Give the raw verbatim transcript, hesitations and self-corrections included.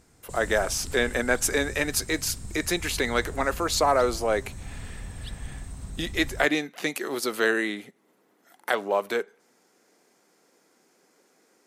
I guess, and and that's and, and it's it's it's interesting. Like when I first saw it, I was like, it. I didn't think it was a very. I loved it.